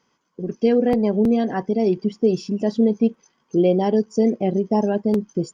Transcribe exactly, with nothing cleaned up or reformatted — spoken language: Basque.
Urteurren egunean atera dituzte isiltasunetik Lenarotzen herritar baten testigantzak.